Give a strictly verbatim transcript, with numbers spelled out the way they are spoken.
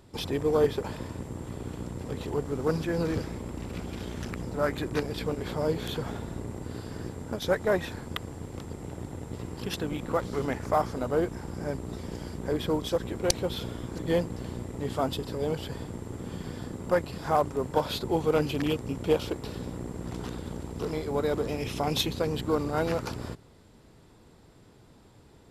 stabilise it like it would with the wind generator. Drags it down to twenty-five, so that's it guys. Just a wee quick with me faffing about. Um, household circuit breakers, again, no fancy telemetry. Big, hard, robust, over-engineered and perfect. Don't need to worry about any fancy things going wrong with it.